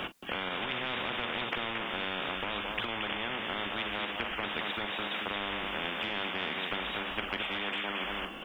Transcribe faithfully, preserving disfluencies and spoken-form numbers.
we have other income uh, about two million, and we have different expenses from uh, G and A expenses, depreciation,